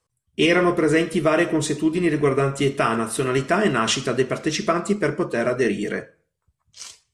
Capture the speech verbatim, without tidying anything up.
Erano presenti varie consuetudini riguardanti età, nazionalità e nascita dei partecipanti per poter aderire.